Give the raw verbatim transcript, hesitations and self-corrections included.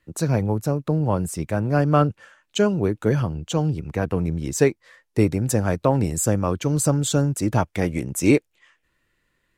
即係澳洲東岸時間挨晚，將會舉行莊嚴嘅悼念儀式，地點正係當年世貿中心雙子塔嘅原址。